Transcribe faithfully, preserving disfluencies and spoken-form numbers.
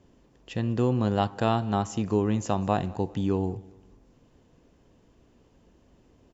Chendol Melaka Nasi Goreng Sambal and Kopi O